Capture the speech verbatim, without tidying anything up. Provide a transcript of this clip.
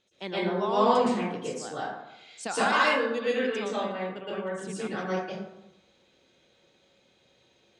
and, and a long time it gets slow. So, so I, I literally told my, the board student, I'm like,